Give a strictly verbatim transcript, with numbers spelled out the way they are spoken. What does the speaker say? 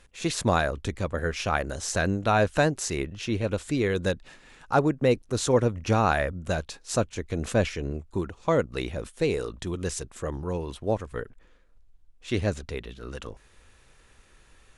She smiled to cover her shyness, and I fancied she had a fear that I would make the sort of jibe that such a confession could hardly have failed to elicit from Rose Waterford. She hesitated a little.